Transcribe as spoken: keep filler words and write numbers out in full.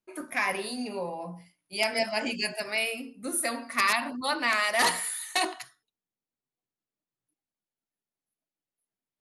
Muito carinho, e a minha barriga também, do seu carbonara.